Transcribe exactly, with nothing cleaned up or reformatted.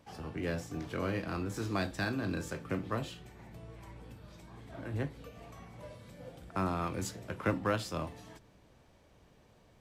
So hope you guys enjoy. Um, this is my ten and it's a crimp brush. Right here. Um, it's a crimp brush, so